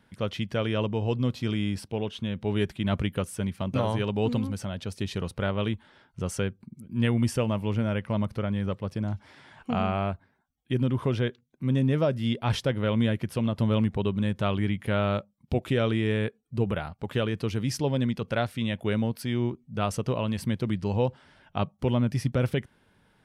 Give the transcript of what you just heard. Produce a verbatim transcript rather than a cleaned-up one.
čítali alebo hodnotili spoločne poviedky, napríklad Scény fantázie, no. lebo o tom mm-hmm. sme sa najčastejšie rozprávali. Zase neúmyselná vložená reklama, ktorá nie je zaplatená. Mm-hmm. A jednoducho, že mne nevadí až tak veľmi, aj keď som na tom veľmi podobne, tá lyrika, pokiaľ je dobrá. Pokiaľ je to, že vyslovene mi to trafí nejakú emóciu, dá sa to, ale nesmie to byť dlho. A podľa mňa ty si perfekt